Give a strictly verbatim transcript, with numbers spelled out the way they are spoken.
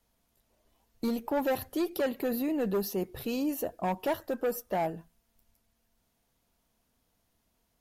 Il convertit quelques-unes de ses prises en cartes postales.